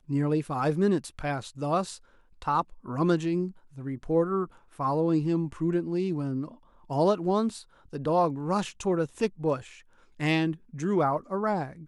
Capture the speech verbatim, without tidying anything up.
Nearly five minutes passed thus, Top rummaging, the reporter following him prudently, when all at once the dog rushed toward a thick bush and drew out a rag.